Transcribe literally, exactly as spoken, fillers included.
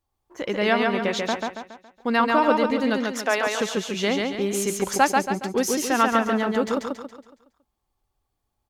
Et d'ailleurs, on ne le cache pas, on est encore au début de notre expérience sur ce sujet, et c'est pour ça qu'on compte aussi faire intervenir d'autres